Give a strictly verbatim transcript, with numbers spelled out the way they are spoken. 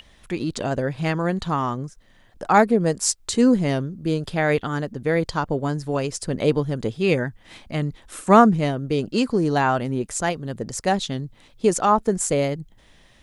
after each other, hammer and tongs, the arguments to him being carried on at the very top of one's voice to enable him to hear, and from him being equally loud in the excitement of the discussion, he has often said,